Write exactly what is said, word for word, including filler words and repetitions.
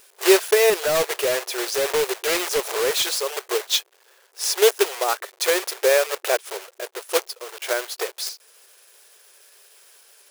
The affair now began to resemble the doings of Horatius on the bridge. Smith and Mark turned to bear on the platform at the foot of the tram steps.